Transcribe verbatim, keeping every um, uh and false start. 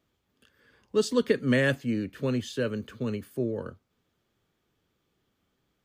Let's look at Matthew twenty-seven twenty-four.